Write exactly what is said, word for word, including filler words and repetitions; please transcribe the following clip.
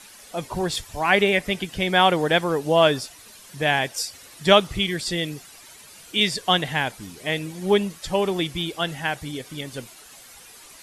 of course, Friday, I think it came out, or whatever it was, that Doug Peterson is unhappy and wouldn't totally be unhappy if he ends up